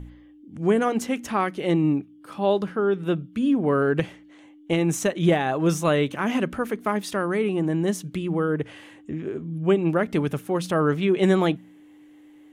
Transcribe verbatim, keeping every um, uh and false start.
went on TikTok and called her the B word and said, yeah, it was like, I had a perfect five-star rating, and then this B word went and wrecked it with a four-star review. And then, like,